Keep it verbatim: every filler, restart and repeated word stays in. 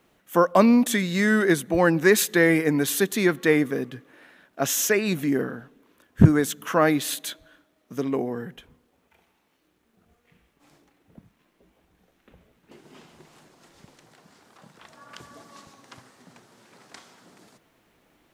For unto you is born this day in the city of David a Savior, who is Christ the Lord.